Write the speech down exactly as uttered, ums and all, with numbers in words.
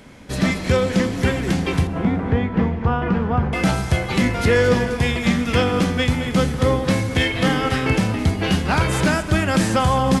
Because you're pretty, you think no matter what. You tell me you love me, but throw me down. I stopped when I saw